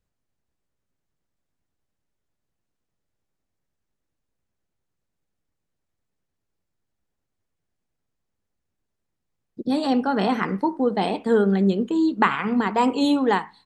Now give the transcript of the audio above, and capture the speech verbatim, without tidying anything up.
Thấy em có vẻ hạnh phúc vui vẻ. Thường là những cái bạn mà đang yêu là